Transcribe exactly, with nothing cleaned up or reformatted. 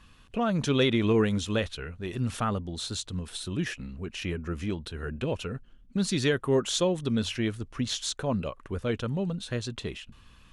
Applying to Lady Loring's letter the infallible system of solution which she had revealed to her daughter, Missus Eyrecourt solved the mystery of the priest's conduct without a moment's hesitation.